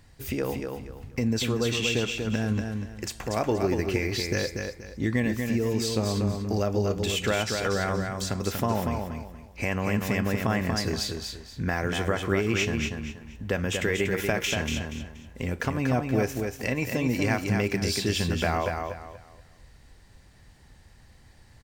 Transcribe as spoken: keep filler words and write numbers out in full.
feel in this relationship, then it's probably the case that you're going to feel some level of distress around some of the following: handling family finances, matters of recreation, demonstrating affection, you know, coming up with anything that you have to make a decision about